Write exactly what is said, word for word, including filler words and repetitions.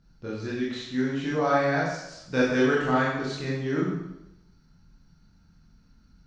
Does it excuse you, I asked, that they were trying to skin you?